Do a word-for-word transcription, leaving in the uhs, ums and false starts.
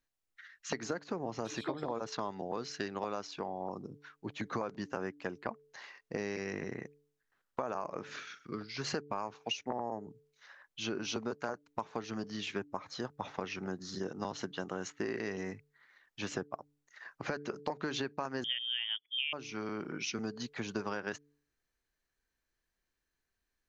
C'est exactement ça. C'est comme une relation amoureuse. C'est une relation de- où tu cohabites avec quelqu'un. Et voilà. pff, Je sais pas. Franchement, je, je me tâte. Parfois, je me dis, je vais partir. Parfois, je me dis, non, c'est bien de rester. Et je sais pas. En fait, tant que j'ai pas mes, je, je me dis que je devrais rester.